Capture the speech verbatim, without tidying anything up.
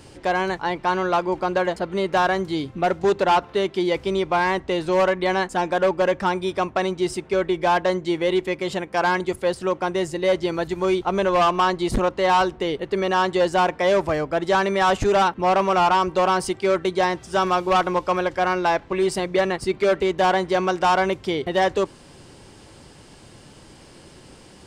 करण ऐं कानून लागू कंदड़ सभिनी इदारनि जी मरबूत राब्ते खे यकीनी बयान ते ज़ोर ॾियण सां गॾोगॾु ख़ानगी कंपनी जी सिक्योरिटी गार्डन जी वेरिफिकेशन कराइण जो फ़ैसिलो कंदे ज़िले जे मजमूई अमन व अमान जी सूरतहाल ते इत्मीनान जो इज़हार कयो वियो। गॾिजाणी में आशूरा मुहर्रमुल हराम दौरान सिक्योरिटी जा इंतज़ाम अॻुवाट मुकमिल करण लाइ पुलिस ऐं ॿियनि सिक्योरिटी इदारनि जे अमलदारनि खे हिदायतूं